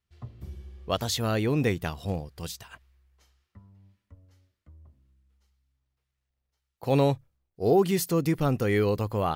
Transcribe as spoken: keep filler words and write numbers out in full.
私は読んでいた本を閉じた。このオーギュスト・デュパンという男は